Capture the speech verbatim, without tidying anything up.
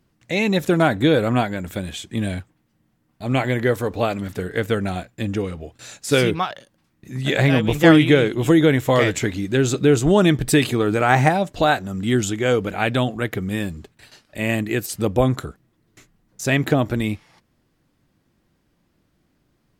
And if they're not good, I'm not going to finish, you know, I'm not going to go for a platinum if they're, if they're not enjoyable. So See, my, yeah, hang I on, mean, before you go, you, before you go any farther, okay. Tricky, there's, there's one in particular that I have platinumed years ago, but I don't recommend. And it's the Bunker. Same company.